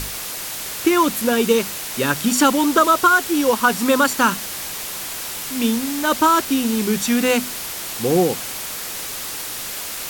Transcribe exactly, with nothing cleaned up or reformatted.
手をつないで焼きシャボン玉パーティーを始めました。みんなパーティーに夢中で、もう